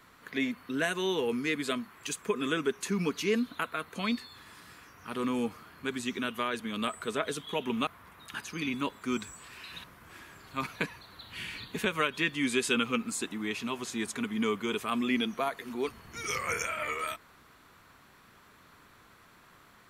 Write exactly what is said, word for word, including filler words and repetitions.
level, or maybe I'm just putting a little bit too much in at that point. I don't know, maybe you can advise me on that, because that is a problem. That, that's really not good. If ever I did use this in a hunting situation, obviously it's going to be no good if I'm leaning back and going